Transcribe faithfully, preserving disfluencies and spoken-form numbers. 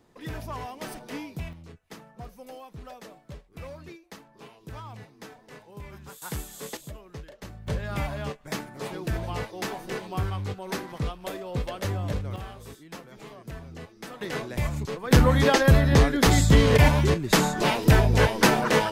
Loli,